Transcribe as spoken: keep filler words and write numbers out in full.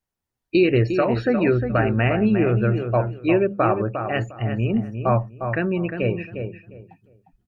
It is also used by many users of eRepublik as a means of communication.